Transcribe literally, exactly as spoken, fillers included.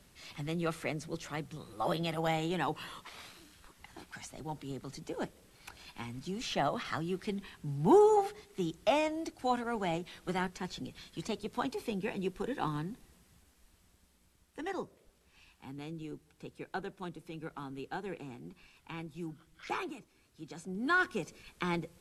And then your friends will try blowing it away, you know. Of course, they won't be able to do it. And you show how you can move the end quarter away without touching it. You take your pointer finger and you put it on the middle. And then you take your other pointer finger on the other end and you bang it. You just knock it, and